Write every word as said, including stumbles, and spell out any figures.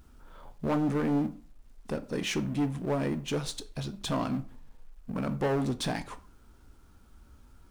wondering that they should give way just at a time when a bold attack